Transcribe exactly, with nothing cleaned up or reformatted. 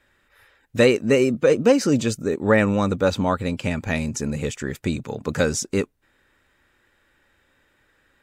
They they basically just ran one of the best marketing campaigns in the history of people, because it